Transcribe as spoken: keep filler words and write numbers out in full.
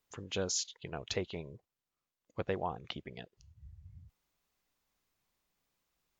from just, you know, taking what they want and keeping it.